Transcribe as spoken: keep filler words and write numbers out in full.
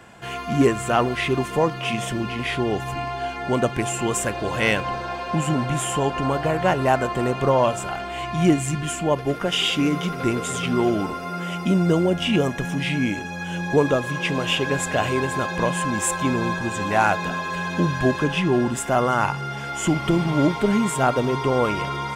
e exala um cheiro fortíssimo de enxofre. Quando a pessoa sai correndo, o zumbi solta uma gargalhada tenebrosa e exibe sua boca cheia de dentes de ouro, e não adianta fugir. Quando a vítima chega às carreiras na próxima esquina ou encruzilhada, o Boca de Ouro está lá, soltando outra risada medonha.